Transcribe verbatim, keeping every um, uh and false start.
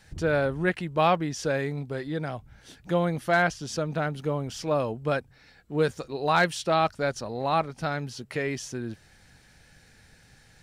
Uh, Ricky Bobby saying, but you know, going fast is sometimes going slow. But with livestock, that's a lot of times the case. That is